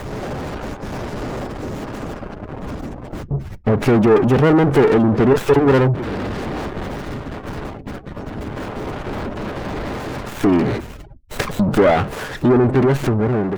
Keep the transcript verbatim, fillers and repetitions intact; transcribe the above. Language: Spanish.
Ok, yo, yo realmente el interior tengo... Sí. Ya. Y el interior está verde.